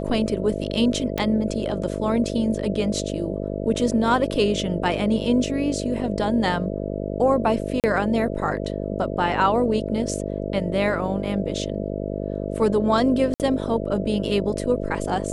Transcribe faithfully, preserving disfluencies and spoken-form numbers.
acquainted with the ancient enmity of the Florentines against you, which is not occasioned by any injuries you have done them, or by fear on their part, but by our weakness and their own ambition. For the one gives them hope of being able to oppress us,